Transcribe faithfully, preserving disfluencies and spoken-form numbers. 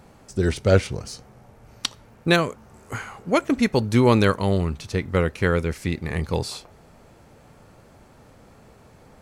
They're specialists. Now, what can people do on their own to take better care of their feet and ankles?